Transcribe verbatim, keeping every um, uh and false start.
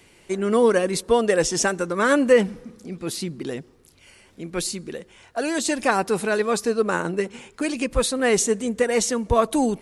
In un'ora rispondere a sessanta domande? Impossibile. Impossibile. Allora io ho cercato fra le vostre domande quelle che possono essere di interesse un po' a tutti.